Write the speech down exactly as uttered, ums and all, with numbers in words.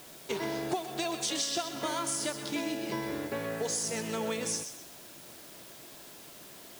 Quando eu te chamasse aqui, você não está.